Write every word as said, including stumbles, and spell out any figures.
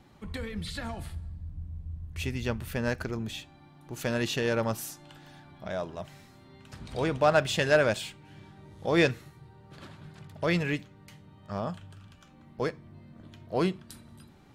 Bir şey diyeceğim, bu fener kırılmış. Bu fener işe yaramaz. Hay Allah. Oyun bana bir şeyler ver. Oyun. Oyun ri... Ha? Oyun. Oyun.